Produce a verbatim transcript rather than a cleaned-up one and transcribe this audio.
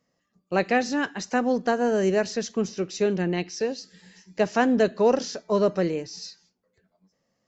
La casa està voltada de diverses construccions annexes que fan de corts o de pallers.